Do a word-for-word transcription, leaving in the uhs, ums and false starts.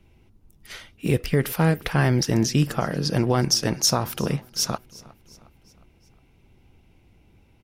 He appeared five times in Z-Cars and once in Softly. Soft.